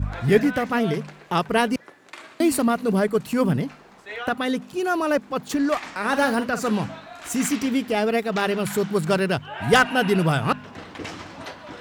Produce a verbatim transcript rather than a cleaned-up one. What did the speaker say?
यदि तपाईँले अपराधी नै समात्नु भएको थियो भने तपाईँले किन मलाई पछिल्लो आधा घन्टासम्म सिसिटिभी क्यामेराका बारेमा सोधपुछ गरेर यातना दिनुभयो?